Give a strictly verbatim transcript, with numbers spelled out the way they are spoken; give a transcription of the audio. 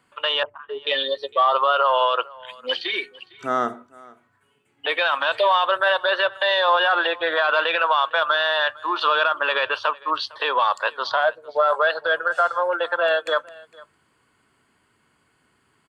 अपने यहाँ लेके आए जैसे बार बार और हाँ, लेकिन हमें तो वहाँ पर मैंने वैसे अपने औजार लेके गया था, लेकिन वहाँ पे हमें टूल्स वगैरह मिल गए थे, सब टूल्स थे वहाँ पे। तो शायद वैसे तो एडमिट कार्ड में वो लिख रहे हैं कि